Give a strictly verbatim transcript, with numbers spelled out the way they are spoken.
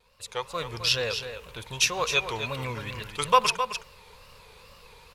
Какой бюджет? То есть ничего этого мы не увидели. То есть бабушка, бабушка.